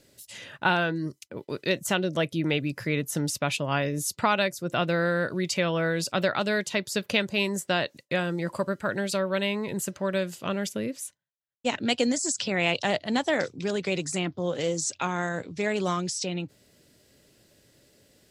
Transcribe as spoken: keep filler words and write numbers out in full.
Um, it sounded like you maybe created some specialized products with other retailers. Are there other types of campaigns that um, your corporate partners are running in support of On Our Sleeves? Yeah, Megan, this is Carrie. I, I, another really great example is our very long-standing